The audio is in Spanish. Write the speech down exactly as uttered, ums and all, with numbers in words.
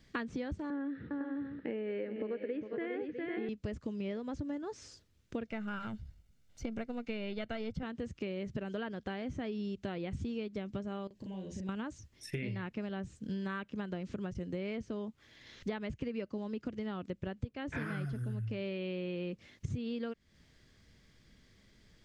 Ansiosa, eh, un poco triste y pues con miedo más o menos, porque ajá, siempre como que ya te había dicho antes que esperando la nota esa y todavía sigue, ya han pasado como dos semanas sí. y nada que me las, nada que me han dado información de eso. Ya me escribió como mi coordinador de prácticas y ah. me ha dicho como que sí, lo